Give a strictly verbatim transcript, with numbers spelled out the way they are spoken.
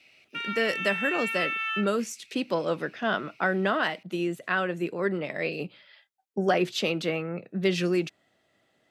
The the hurdles that most people overcome are not these out of the ordinary, life-changing, visually